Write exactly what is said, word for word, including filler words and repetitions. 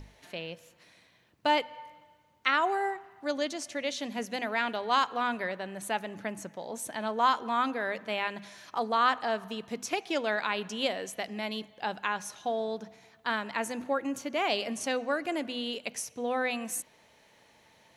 faith. But our religious tradition has been around a lot longer than the seven principles, and a lot longer than a lot of the particular ideas that many of us hold um, as important today. And so we're going to be exploring